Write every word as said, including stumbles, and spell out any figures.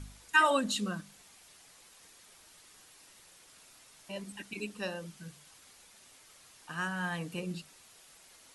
A última. Essa que ele canta. Ah, entendi.